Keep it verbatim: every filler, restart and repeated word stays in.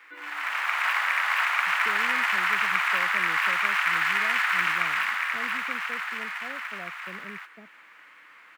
Billion pages of historical newspapers from the U S and Rome, and you can search the entire collection in steps.